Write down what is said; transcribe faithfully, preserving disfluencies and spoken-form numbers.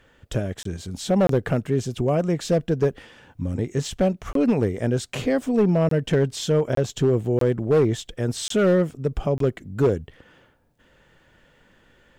taxes. In some other countries, it's widely accepted that money is spent prudently and is carefully monitored so as to avoid waste and serve the public good.